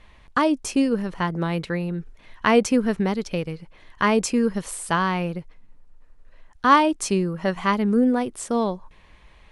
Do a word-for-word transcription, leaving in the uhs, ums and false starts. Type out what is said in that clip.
I too have had my dream. I too have meditated. I too have sighed. I too have had a moonlight soul.